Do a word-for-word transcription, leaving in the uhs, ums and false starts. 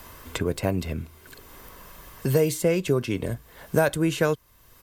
to attend him. They say, Georgina, that we shall